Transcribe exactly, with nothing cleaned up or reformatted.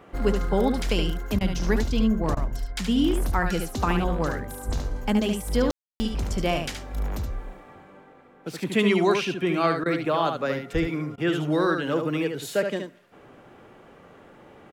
with bold faith in a drifting world. These are his final words, and they still speak today. Let's continue worshiping our great God by taking his word and opening it to Second